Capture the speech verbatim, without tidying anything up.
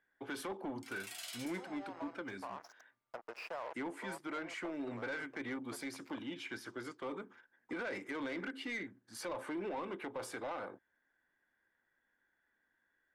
Uma pessoa culta. Muito, muito culta mesmo. Eu fiz durante um, um breve período ciência política, essa coisa toda. E daí, eu lembro que, sei lá, foi um ano que eu passei lá.